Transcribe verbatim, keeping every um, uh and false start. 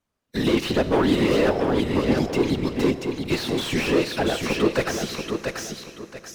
Les filaments linéaires ont une mobilité limitée et sont sujets à la phototaxie.